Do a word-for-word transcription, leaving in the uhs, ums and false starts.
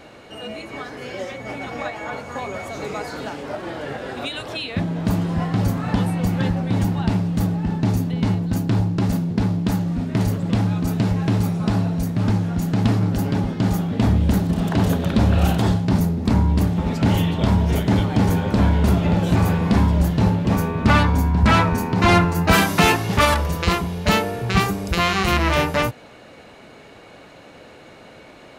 So these ones, red, green and white, are the colors of the bus flag. If you look here, also red, green and white.